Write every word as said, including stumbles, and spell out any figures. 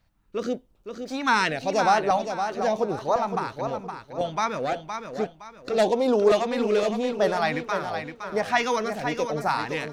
แล้วคือแล้วคือที่มาเนี่ยเขาจะว่าเราจะว่าเขาจะคนอื่นเขาก็ลำบากเขาลำบากวงบ้าแบบว่าคือเราก็ไม่รู้เราก็ไม่รู้เลยว่าพี่เป็นอะไรหรือเปล่าเนี่ยใครก็วันมาสามสิบเจ็ดองศาเนี่ย